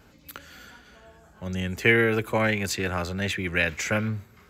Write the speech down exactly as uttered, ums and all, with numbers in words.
On the interior of the car, you can see it has a nice wee red trim